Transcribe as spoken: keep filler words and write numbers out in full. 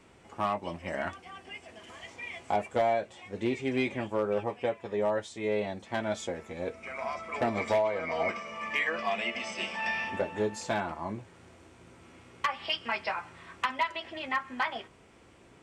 problem here. I've got the D T V converter hooked up to the R C A antenna circuit. Turn the volume up. Here on A B C. I've got good sound. I hate my job. I'm not making enough money.